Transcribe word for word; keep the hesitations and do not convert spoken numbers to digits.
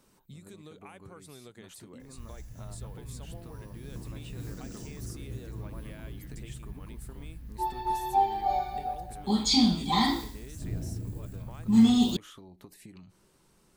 You could look. I personally look at it two ways. Like, so if someone were to do that to me, I can't see it as like, yeah, you're taking money from me. Очень рад. Мне слышал тот фильм